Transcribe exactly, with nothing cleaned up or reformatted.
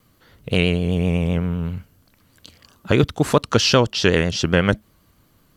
היו תקופות קשות ש, שבאמת